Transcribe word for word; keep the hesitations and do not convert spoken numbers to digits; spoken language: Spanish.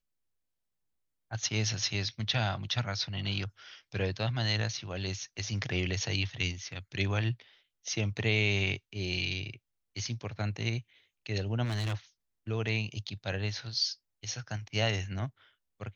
Así es, así es, mucha, mucha razón en ello, pero de todas maneras igual es, es increíble esa diferencia, pero igual siempre eh, es importante que de alguna manera f- logren equiparar esos, esas cantidades, ¿no?